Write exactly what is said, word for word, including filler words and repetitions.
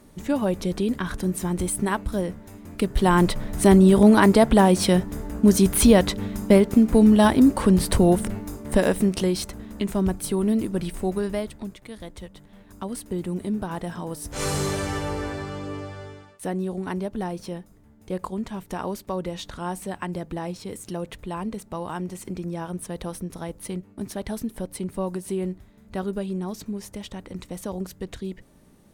Für heute, den achtundzwanzigsten April. Geplant Sanierung an der Bleiche. Musiziert Weltenbummler im Kunsthof. Veröffentlicht Informationen über die Vogelwelt und gerettet. Ausbildung im Badehaus. Sanierung an der Bleiche. Der grundhafte Ausbau der Straße an der Bleiche ist laut Plan des Bauamtes in den Jahren zweitausenddreizehn und zweitausendvierzehn vorgesehen. Darüber hinaus muss der Stadtentwässerungsbetrieb